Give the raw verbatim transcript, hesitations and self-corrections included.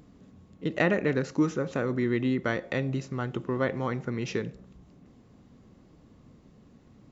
IT added that the school's website will be ready by end this month to provide more information